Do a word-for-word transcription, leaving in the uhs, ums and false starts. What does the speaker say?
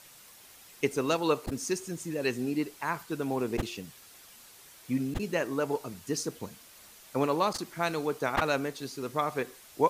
It's a level of consistency that is needed after the motivation. You need that level of discipline. And when Allah subhanahu wa ta'ala mentions to the Prophet, wa